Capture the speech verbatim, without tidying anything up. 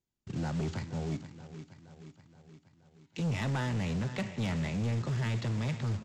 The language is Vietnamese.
là bị phạt nguội. Cái ngã ba này nó cách nhà nạn nhân có hai trăm mét thôi.